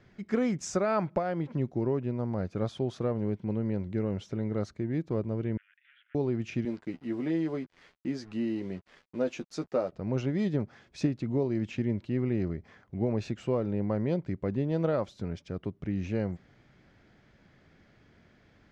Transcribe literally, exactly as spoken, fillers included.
Прикрыть срам памятнику Родина-Мать. Расул сравнивает монумент героям Сталинградской битвы одновременно с голой вечеринкой Ивлеевой и с геями. Значит, цитата. «Мы же видим все эти голые вечеринки Ивлеевой, гомосексуальные моменты и падение нравственности, а тут приезжаем